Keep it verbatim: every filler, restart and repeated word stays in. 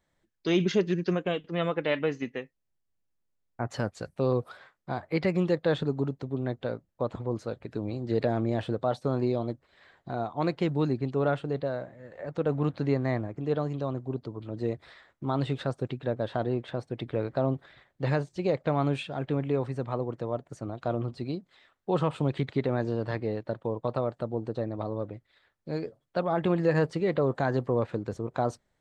তো এই বিষয়ে যদি তোমাকে তুমি আমাকে একটা অ্যাডভাইস দিতে। আচ্ছা আচ্ছা, তো আহ, এটা কিন্তু একটা আসলে গুরুত্বপূর্ণ একটা কথা বলছো আর কি তুমি, যেটা আমি আসলে পার্সোনালি অনেক আহ, অনেককেই বলি, কিন্তু ওরা আসলে এটা আহ, এতটা গুরুত্ব দিয়ে নেয় না, কিন্তু এটাও কিন্তু অনেক গুরুত্বপূর্ণ যে মানসিক স্বাস্থ্য ঠিক রাখা, শারীরিক স্বাস্থ্য ঠিক রাখা। কারণ দেখা যাচ্ছে কি একটা মানুষ আলটিমেটলি অফিসে ভালো করতে পারতেছে না, কারণ হচ্ছে কি ও সবসময় খিটখিটে মেজাজে থাকে, তারপর কথাবার্তা বলতে চায় না ভালোভাবে। আহ, তারপর আলটিমেটলি দেখা যাচ্ছে কি এটা ওর কাজে প্রভাব ফেলতেছে, ওর কাজ